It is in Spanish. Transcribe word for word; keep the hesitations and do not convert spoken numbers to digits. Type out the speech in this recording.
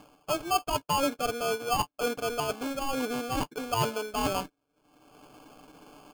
Es la capa intermedia entre la vida divina y la mundana.